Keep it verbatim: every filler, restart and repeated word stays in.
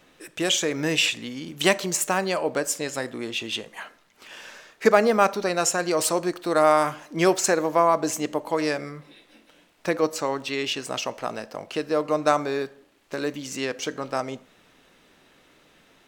pierwszej myśli, w jakim stanie obecnie znajduje się Ziemia. Chyba nie ma tutaj na sali osoby, która nie obserwowałaby z niepokojem tego, co dzieje się z naszą planetą. Kiedy oglądamy telewizję, przeglądamy